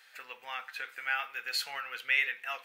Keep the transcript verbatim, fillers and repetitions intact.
The LeBlanc took them out, and that this horn was made in Elk